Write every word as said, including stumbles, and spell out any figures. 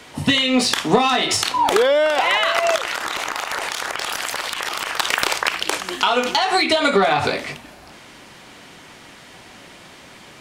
things right. Yeah. Yeah. Out of every demographic,